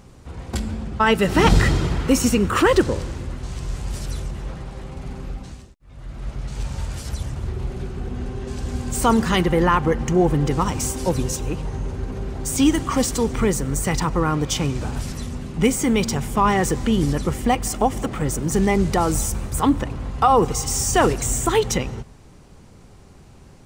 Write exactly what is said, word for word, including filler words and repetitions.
By Vivek, this is incredible. Some kind of elaborate dwarven device, obviously. See the crystal prism set up around the chamber. This emitter fires a beam that reflects off the prisms and then does something. Oh, this is so exciting!